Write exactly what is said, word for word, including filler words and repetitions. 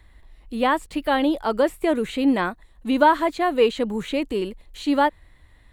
याच ठिकाणी अगस्त्य ऋषींना विवाहाच्या वेशभूषेतील शिवा